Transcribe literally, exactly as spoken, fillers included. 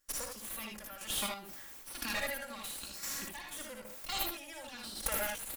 w swoim towarzyszom super wiadomości, tak żeby pewnie nie urazić towarzystwa.